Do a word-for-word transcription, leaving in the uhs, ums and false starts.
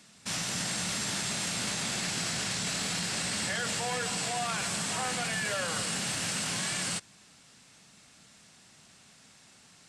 Air Force One, Terminator.